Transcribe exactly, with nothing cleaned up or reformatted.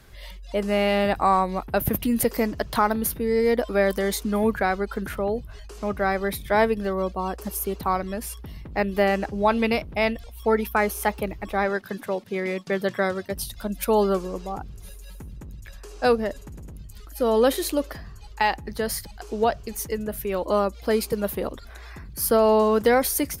And then um, a fifteen second autonomous period where there's no driver control, no drivers driving the robot. That's the autonomous. And then one minute and forty-five second driver control period where the driver gets to control the robot. Okay, so let's just look at just what it's in the field, uh, placed in the field. So there are six